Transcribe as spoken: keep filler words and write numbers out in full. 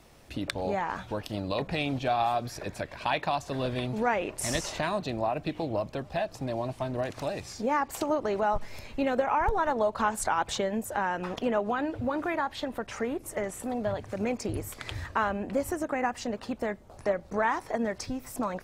people yeah. working low-paying jobs. It's a high cost of living. Right. And it's challenging. A lot of people love their pets, and they want to find the right place. Yeah, absolutely. Well, you know, there are a lot of low-cost options. Um, you know, one, one great option for treats is something that, like the Minties. Um, this is a great option to keep their, their breath and their teeth smelling